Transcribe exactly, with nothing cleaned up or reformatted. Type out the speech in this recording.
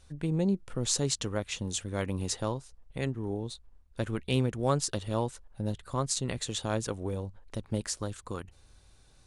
There would be many precise directions regarding his health and rules that would aim at once at health and that constant exercise of will that makes life good.